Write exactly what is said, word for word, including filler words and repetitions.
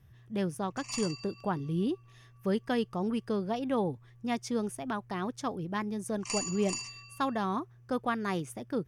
đều do các trường tự quản lý. Với cây có nguy cơ gãy đổ, nhà trường sẽ báo cáo cho Ủy ban Nhân dân quận huyện. Sau đó, cơ quan này sẽ cử